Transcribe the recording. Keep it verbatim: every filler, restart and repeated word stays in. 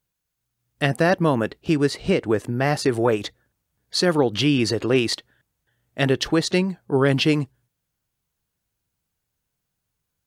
At that moment, he was hit with massive weight, several G's at least, and a twisting, wrenching,